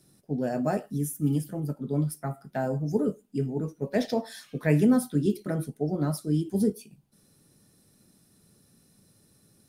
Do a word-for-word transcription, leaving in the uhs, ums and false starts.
Кулеба із міністром закордонних справ Китаю говорив. І говорив про те, що Україна стоїть принципово на своїй позиції.